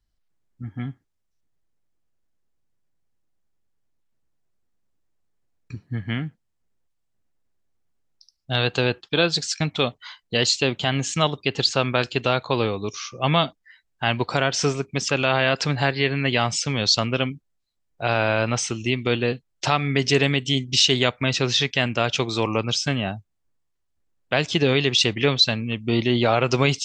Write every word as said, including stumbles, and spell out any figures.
Hı hı. Hı hı. Evet, evet, birazcık sıkıntı o. Ya işte kendisini alıp getirsem belki daha kolay olur. Ama yani bu kararsızlık mesela hayatımın her yerine yansımıyor. Sanırım eee, nasıl diyeyim, böyle tam beceremediğin bir şey yapmaya çalışırken daha çok zorlanırsın ya. Belki de öyle bir şey, biliyor musun? Hani böyle yardıma